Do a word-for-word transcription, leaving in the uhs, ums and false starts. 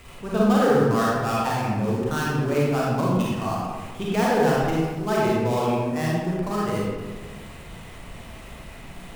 With a muttered remark about having no time to wait on monkey talk, he gathered up his lighted volume and departed.